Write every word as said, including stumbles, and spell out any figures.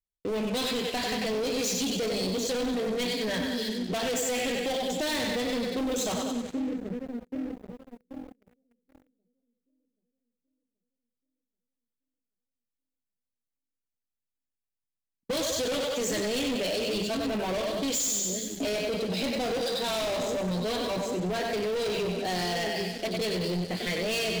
والبحر بتاعها كان وحش جدا يعني. بص رغم ان احنا بحر الساحل تحفه ده كان كله صخر. بص رحت زمان بقالي فتره ما رحتش، آه كنت بحب اروحها في رمضان او في الوقت اللي هو يبقى اخر الامتحانات